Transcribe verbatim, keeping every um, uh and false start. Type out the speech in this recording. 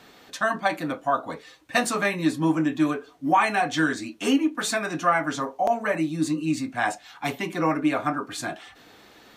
Turnpike and the Parkway. Pennsylvania is moving to do it. Why not Jersey? eighty percent of the drivers are already using E Z Pass. I think it ought to be one hundred percent.